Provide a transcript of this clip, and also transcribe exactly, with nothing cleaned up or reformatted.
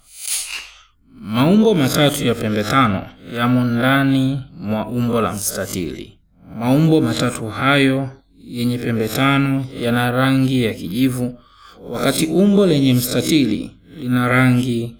Maumbo matatu ya pembe tano yamo ndani mwa umbo la mstatili. Maumbo matatu hayo yenye pembe tano yana rangi ya kijivu, wakati umbo lenye mstatili lina rangi